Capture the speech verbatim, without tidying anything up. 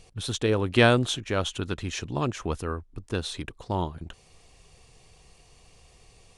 Missus Dale again suggested that he should lunch with her, but this he declined.